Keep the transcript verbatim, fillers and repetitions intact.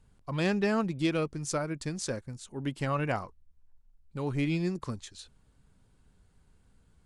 A man down to get up inside of ten seconds or be counted out. No hitting in the clinches.